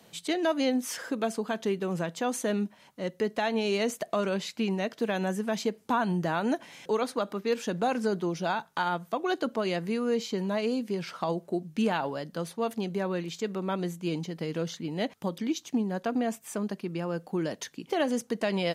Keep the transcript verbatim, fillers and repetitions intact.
No więc chyba słuchacze idą za ciosem. Pytanie jest o roślinę, która nazywa się pandan. Urosła po pierwsze bardzo duża, a w ogóle to pojawiły się na jej wierzchołku białe, dosłownie białe liście, bo mamy zdjęcie tej rośliny. Pod liśćmi natomiast są takie białe kuleczki. Teraz jest pytanie,